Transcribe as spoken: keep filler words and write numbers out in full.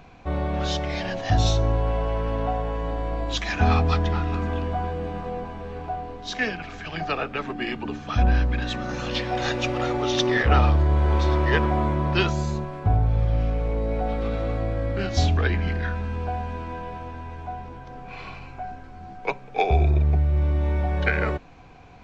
I'm scared of this. Scared of how much I love you. Scared of the feeling that I'd never be able to find happiness without you. That's what I was scared of. I was scared of this. This right here. Oh, damn.